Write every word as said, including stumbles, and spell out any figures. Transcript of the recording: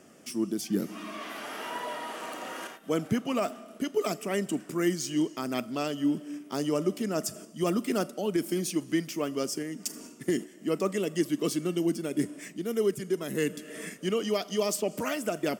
through this year. When people are people are trying to praise you and admire you, and you are looking at you are looking at all the things you've been through, and you are saying, hey, you are talking like this because you don't know what's in the you don't know what's in my head. You know, you are you are surprised that they are